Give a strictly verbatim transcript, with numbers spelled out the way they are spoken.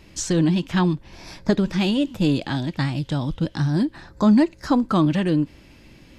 xưa nữa hay không. Theo tôi thấy thì ở tại chỗ tôi ở, con nít không còn ra đường